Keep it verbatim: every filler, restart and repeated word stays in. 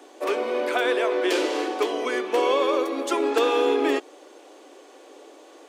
分开两边，都为梦中的